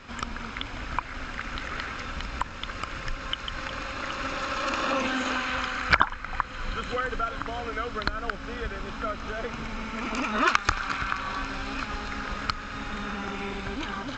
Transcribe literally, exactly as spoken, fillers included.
Just worried about it falling over and I don't see it and it starts shaking.